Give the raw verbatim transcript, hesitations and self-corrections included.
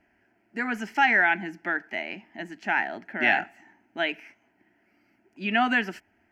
There was a fire on his birthday as a child, correct? Yeah. Like, you know there's a